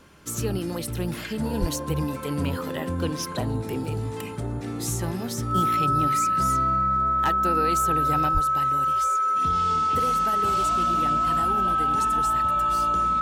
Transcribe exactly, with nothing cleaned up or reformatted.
Y nuestro ingenio nos permiten mejorar constantemente. Somos ingeniosos. A todo eso lo llamamos valores. Tres valores que guían cada uno de nuestros actos.